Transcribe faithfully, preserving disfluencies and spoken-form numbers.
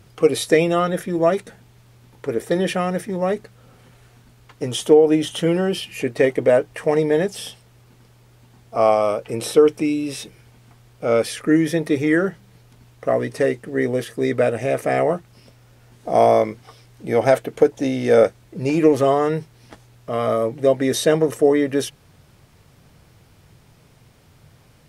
put a stain on if you like, put a finish on if you like. Install these tuners, should take about twenty minutes. Uh, insert these uh, screws into here, probably take realistically about a half hour. Um, you'll have to put the uh, needles on. Uh, they'll be assembled for you. Just